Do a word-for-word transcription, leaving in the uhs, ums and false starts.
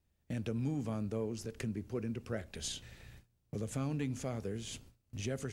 and to move on those that can be put into practice. Well, the Founding Fathers, Jefferson